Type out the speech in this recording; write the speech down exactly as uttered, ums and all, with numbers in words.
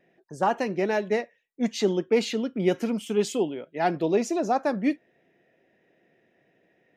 zaten genelde üç yıllık, beş yıllık bir yatırım süresi oluyor. Yani dolayısıyla zaten büyük